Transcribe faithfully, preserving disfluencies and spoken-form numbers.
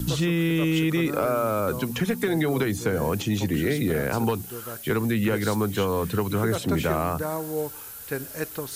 진실이 아, 좀 퇴색되는 경우도 있어요. 진실이. 예, 한번 여러분들 이야기를 한번 저 들어보도록 하겠습니다.